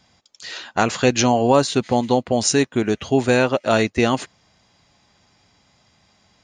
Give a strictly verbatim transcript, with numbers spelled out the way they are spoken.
Alfred Jean Roy cependant pensait que le trou vert a été influencé.